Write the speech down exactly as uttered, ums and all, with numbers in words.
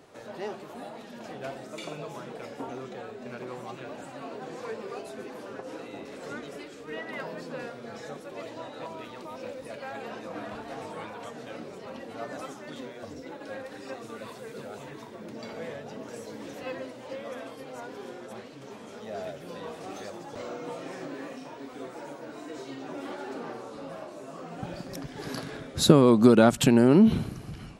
¿Qué? ¿Qué fue? Sí, ya está poniendo Mónica, credo che te ne arriva una altra. So, good afternoon.